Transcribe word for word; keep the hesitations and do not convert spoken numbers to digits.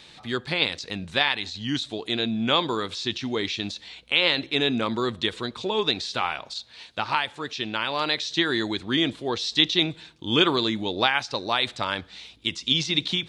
your pants, and that is useful in a number of situations and in a number of different clothing styles. The high-friction nylon exterior with reinforced stitching literally will last a lifetime. It's easy to keep